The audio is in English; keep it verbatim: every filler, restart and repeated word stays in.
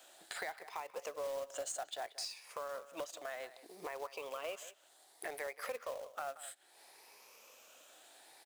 preoccupied with the role of the subject for most of my, my working life. I'm very critical of